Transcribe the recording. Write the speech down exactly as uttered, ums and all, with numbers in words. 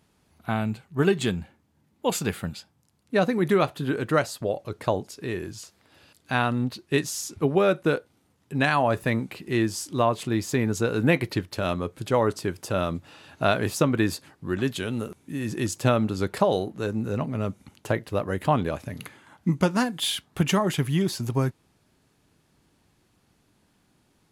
and religion. What's the difference? Yeah, I think we do have to address what a cult is. And it's a word that now I think is largely seen as a negative term, a pejorative term. Uh, if somebody's religion is, is termed as a cult, then they're not going to take to that very kindly, I think. But that pejorative use of the word